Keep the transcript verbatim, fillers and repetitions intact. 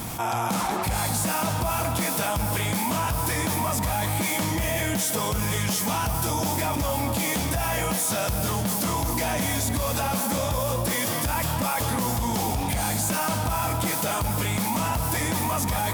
А как в зоопарке там приматы в мозгах имеют, что лишь вату, говном кидаются друг в друга из года в год и так по кругу. Как в зоопарке там приматы в мозгах